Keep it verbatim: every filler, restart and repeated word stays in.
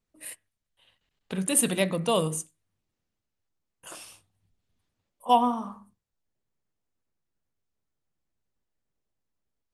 Pero ustedes se pelean con todos. Oh,